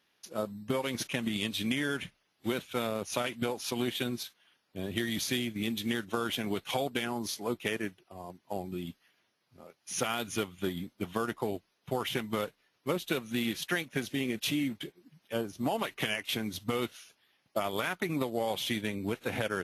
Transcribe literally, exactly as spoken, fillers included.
uh, buildings can be engineered with uh, site-built solutions. And here you see the engineered version with hold downs located um, on the uh, sides of the, the vertical portion, but most of the strength is being achieved as moment connections, both uh, lapping the wall sheathing with the header